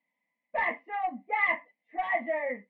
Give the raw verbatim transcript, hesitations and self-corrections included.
Special guest treasures!